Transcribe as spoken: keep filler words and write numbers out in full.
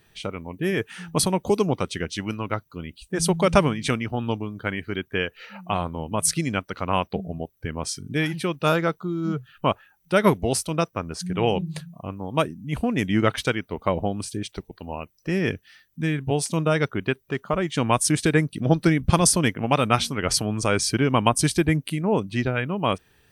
しゃるので、まあ、その子供たちが自分の学校に来て、そこは多分一応日本の文化に触れて、あの、まあ、好きになったかなと思ってます。で、一応大学、まあ、大学ボストンだったんですけど、うん、あの、まあ、日本に留学したりとか、ホームステイしたこともあって、で、ボストン大学出てから一応松下電器、もう本当にパナソニック、まだナショナルが存在する、まあ、松下電器の時代の、まあ、